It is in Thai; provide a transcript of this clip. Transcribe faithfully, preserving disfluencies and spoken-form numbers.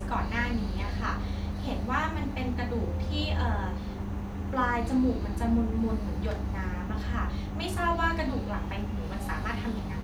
ก่อนหน้านี้ค่ะเห็นว่ามันเป็นกระดูกที่ปลายจมูกมันจะมุนๆเหมือนหยดน้ำอะค่ะไม่ทราบว่ากระดูกหลังใบหูมันสามารถทำอย่างนั้น